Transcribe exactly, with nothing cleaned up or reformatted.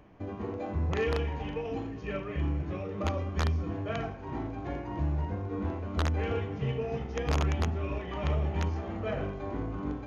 Really keep on jabbering, talking about this and that. Really keep on jabbering, talking about this and that.